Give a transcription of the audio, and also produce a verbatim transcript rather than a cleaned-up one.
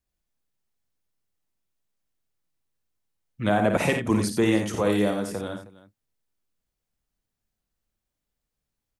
لا انا بحبه نسبيا شويه مثلا.